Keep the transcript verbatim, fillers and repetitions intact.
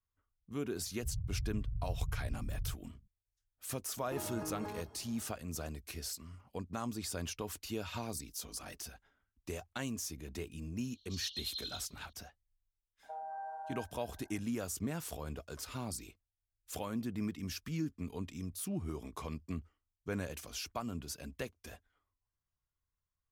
würde es jetzt bestimmt auch keiner mehr tun. Verzweifelt sank er tiefer in seine Kissen und nahm sich sein Stofftier Hasi zur Seite, der einzige, der ihn nie im Stich gelassen hatte. Jedoch brauchte Elias mehr Freunde als Hasi. Freunde, die mit ihm spielten und ihm zuhören konnten, wenn er etwas Spannendes entdeckte.